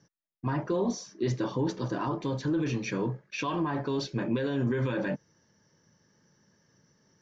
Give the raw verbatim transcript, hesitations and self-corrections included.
Michaels is the host of the outdoor television show Shawn Michaels' McMillan River Adventures.